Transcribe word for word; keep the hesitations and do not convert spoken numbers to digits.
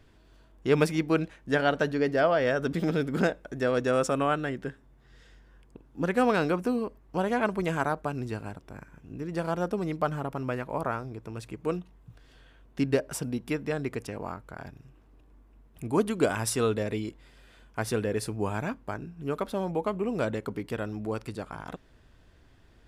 Ya meskipun Jakarta juga Jawa ya, tapi menurut gua Jawa-Jawa sonoana itu. Mereka menganggap tuh mereka akan punya harapan di Jakarta. Jadi Jakarta tuh menyimpan harapan banyak orang gitu, meskipun tidak sedikit yang dikecewakan. Gue juga hasil dari hasil dari sebuah harapan. Nyokap sama bokap dulu nggak ada kepikiran buat ke Jakarta.